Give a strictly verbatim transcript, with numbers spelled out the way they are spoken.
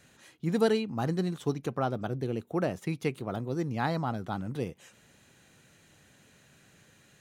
இதுவரை மனிதனில் சோதிக்கப்படாத மருந்துகளை கூட சிகிச்சைக்கு வழங்குவது நியாயமானதுதான் என்று